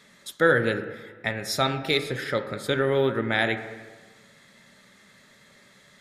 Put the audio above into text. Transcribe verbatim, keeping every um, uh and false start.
spirited, and in some cases show considerable dramatic